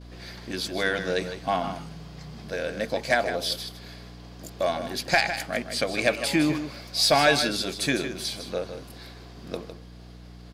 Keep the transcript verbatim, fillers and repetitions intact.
is where the um, the nickel catalyst um, is packed, right? So we have two sizes of tubes. The, the